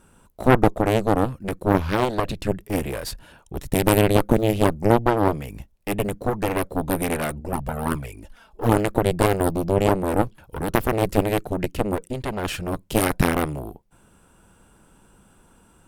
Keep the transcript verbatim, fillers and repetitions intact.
Kũndũ kũrĩa igũrũ nĩkuo high latitude areas gũtiteithagĩrĩria kũnyihia global warming, ĩndĩ nĩ kuongerera kuongagĩrĩra global warming. Ũũ nĩ kũringana na ũthuthuria mwerũ ũrĩa ũtabanĩtio nĩ gĩkundi kĩmwe international kĩa ataaramu.